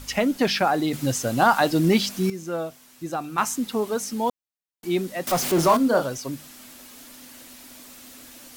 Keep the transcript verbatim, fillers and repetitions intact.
authentische Erlebnisse, ne? Also nicht diese, dieser Massentourismus, eben etwas Besonderes. Und